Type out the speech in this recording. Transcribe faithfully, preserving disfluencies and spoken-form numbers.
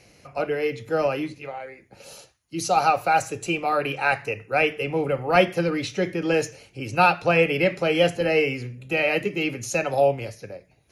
underage girl. I used to, you know, I mean, you saw how fast the team already acted, right? They moved him right to the restricted list. He's not playing. He didn't play yesterday. He's, I think they even sent him home yesterday.